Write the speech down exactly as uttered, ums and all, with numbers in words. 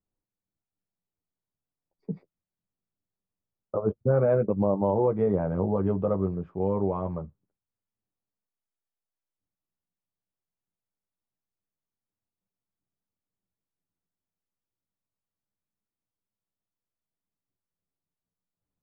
طب اشمعنى يعني؟ طب ما ما هو جه، يعني هو جه وضرب المشوار وعمل.